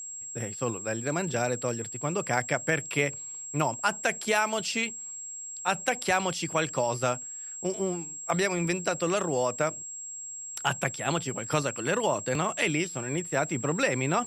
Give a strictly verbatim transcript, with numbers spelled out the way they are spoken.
devi solo dargli da mangiare, toglierti quando cacca, perché no, attacchiamoci, attacchiamoci qualcosa. Un, un, abbiamo inventato la ruota, attacchiamoci qualcosa con le ruote, no? E lì sono iniziati i problemi, no?